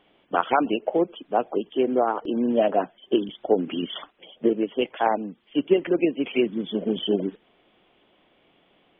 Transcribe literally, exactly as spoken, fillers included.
bahambe ekhoti bagwetshelwa iminyaka eyisikhombisa bebesekhami sithe lokhu ezihlezi izukuzuku